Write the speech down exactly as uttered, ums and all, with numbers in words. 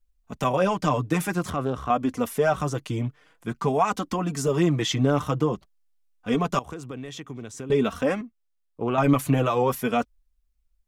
אתה רואה אותה עודפת את חברך בטלפיה החזקים, וקורעת אותו לגזרים בשיניה החדות. האם אתה אוחז בנשק ומנסה להילחם? או אולי מפנה לעורף ורץ?